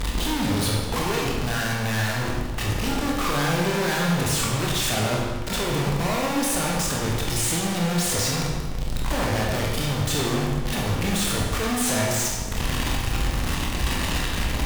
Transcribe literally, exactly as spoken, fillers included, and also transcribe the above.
He was a great man now. The people crowded around this rich fellow, told him all the sights that were to be seen in their city. Or that they came too, and a beautiful princess.